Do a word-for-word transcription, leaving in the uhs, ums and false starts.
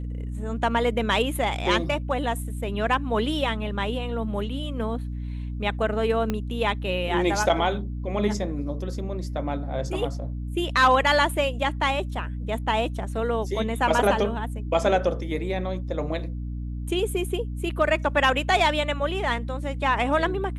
son tamales de maíz. Sí. Antes pues las señoras molían el maíz en los molinos. Me acuerdo yo de mi tía que... Nixtamal, con... ¿cómo le dicen? Nosotros decimos nixtamal a esa sí, masa. Sí, ahora la se... ya está hecha, ya está hecha, solo sí, con esa masa los hacen. Vas a la tortillería, ¿no? Y te lo muelen. Sí, sí, sí, sí, correcto, pero ahorita ya viene molida, entonces ya, es la misma